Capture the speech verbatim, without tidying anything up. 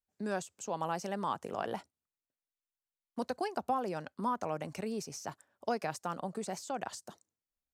myös suomalaisille maatiloille. Mutta kuinka paljon maatalouden kriisissä oikeastaan on kyse sodasta?